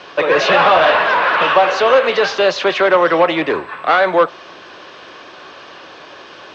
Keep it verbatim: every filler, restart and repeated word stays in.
Like this, you know. But so let me just uh, switch right over to what do you do? I'm work.